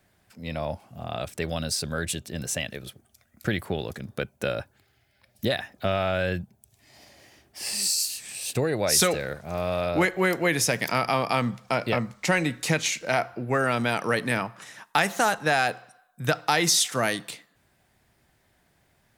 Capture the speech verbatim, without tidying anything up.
you know, uh, if they want to submerge it in the sand. It was pretty cool looking. But uh, yeah, uh, story-wise so, there. Uh, wait, wait, wait a second. I, I, I'm I, yeah. I'm trying to catch at where I'm at right now. I thought that the ice strike